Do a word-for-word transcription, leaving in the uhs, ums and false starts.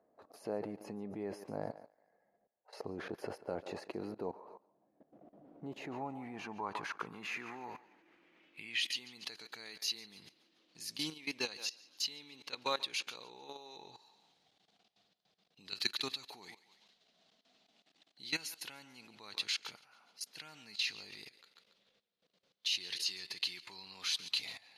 «Царица небесная!» — слышится старческий вздох. «Ничего не вижу, батюшка, ничего. Ишь, темень-то какая темень. Сгинь, видать, темень-то, батюшка, о. Да ты кто такой?» «Я странник, батюшка, странный человек. Черти такие полуношники,